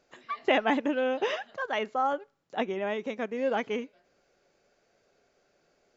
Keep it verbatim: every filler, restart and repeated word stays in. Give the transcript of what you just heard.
never mind no no no cause I saw okay never mind you can continue talking